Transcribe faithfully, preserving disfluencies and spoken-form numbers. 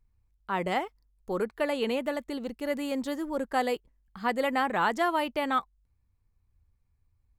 அட, பொருட்களை இணையதளத்தில் விற்கிறது என்றது ஒரு கலை. அதுல நான் ராஜாவாயிட்டேனாம்.